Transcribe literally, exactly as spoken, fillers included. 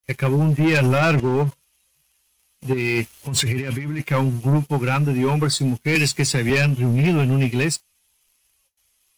Acabó un día largo de consejería bíblica, un grupo grande de hombres y mujeres que se habían reunido en una iglesia.